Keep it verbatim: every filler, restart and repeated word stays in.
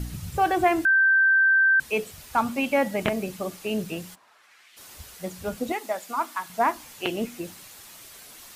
So the same it's completed within the fifteen days. This procedure does not attract any fees.